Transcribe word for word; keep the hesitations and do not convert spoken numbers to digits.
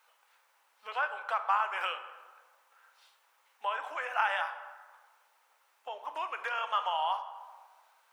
แล้วให้ผมกลับบ้านไปเถอะหมอจะคุยอะไรอ่ะผมก็พูดเหมือนเดิมอ่ะหมอ